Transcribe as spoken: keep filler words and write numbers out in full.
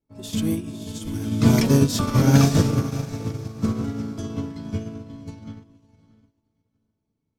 The streets where mothers cry.